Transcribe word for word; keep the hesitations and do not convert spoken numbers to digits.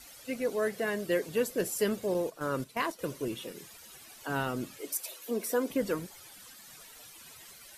to get work done. They're just a simple um, task completion. Um, it's taking some kids a